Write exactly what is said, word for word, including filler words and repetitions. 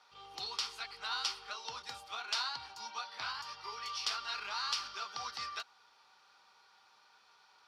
Вот из окна в колодец двора глубока кроличья нора доводит до...